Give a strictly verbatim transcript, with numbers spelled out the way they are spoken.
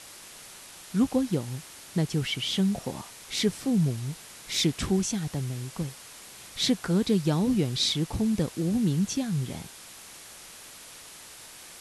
如果有，那就是生活，是父母，是初夏的玫瑰，是隔着遥远时空的无名匠人。